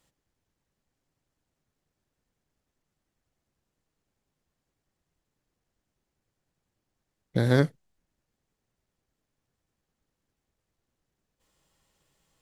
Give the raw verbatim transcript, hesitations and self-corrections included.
Aha.